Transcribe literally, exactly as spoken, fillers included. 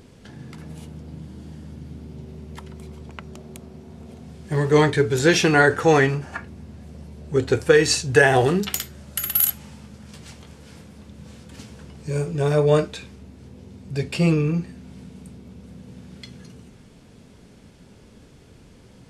And we're going to position our coin with the face down. Yeah, now I want the king